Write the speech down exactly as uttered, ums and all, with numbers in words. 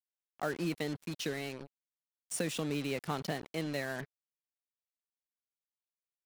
are even featuring social media content in their